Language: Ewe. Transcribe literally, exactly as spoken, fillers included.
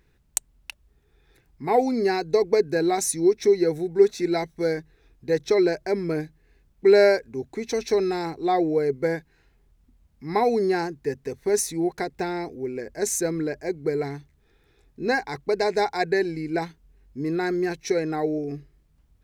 Mawunyadɔgbedela siwo tso Yevublotsi la ƒe ɖetsɔleeme kple ɖokuitsɔtsɔ na la wɔe be mawunyadeteƒe siwo katã wòle esem le egbe la, ne akpedada aɖe li la, mina míatsɔe na wo.